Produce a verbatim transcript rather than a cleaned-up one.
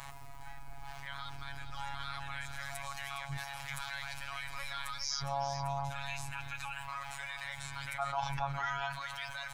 So, dann noch ein paar Mühe.